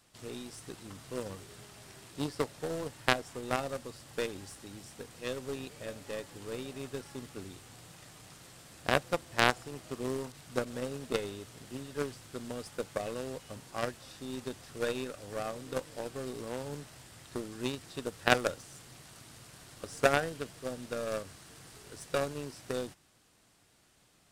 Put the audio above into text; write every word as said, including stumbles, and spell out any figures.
case to improve. This hall has a lot of space, is airy and decorated simply. After passing through the main gate, leaders must follow an arched trail around the overlawn to reach the palace. Aside from the stunning staircase,